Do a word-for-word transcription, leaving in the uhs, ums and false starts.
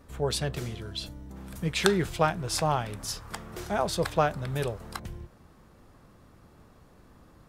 four centimeters. Make sure you flatten the sides. I also flatten the middle.